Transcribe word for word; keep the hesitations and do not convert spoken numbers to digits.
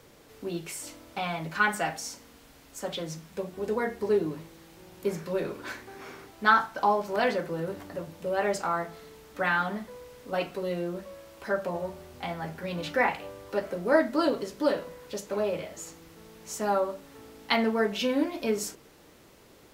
weeks, and concepts such as the, the word blue is blue. Not all of the letters are blue. The, the letters are brown, light blue, purple, and like greenish gray. But the word blue is blue, just the way it is. So, and the word June is